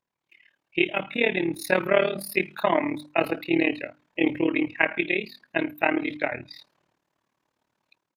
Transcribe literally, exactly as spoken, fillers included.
He appeared in several sitcoms as a teenager, including "Happy Days" and "Family Ties".